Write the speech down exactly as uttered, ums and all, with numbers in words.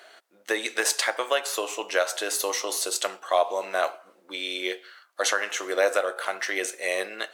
the this type of like social justice, social system problem that we are starting to realize that our country is in